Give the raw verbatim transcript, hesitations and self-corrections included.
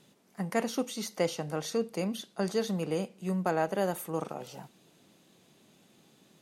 Encara subsisteixen del seu temps el gesmiler i un baladre de flor roja.